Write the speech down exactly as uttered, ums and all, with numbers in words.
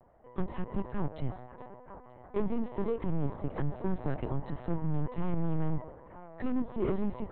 und hat vertraut ist. Indem Sie regelmäßig an Vorsorgeuntersuchungen teilnehmen, können Sie Ihr Risiko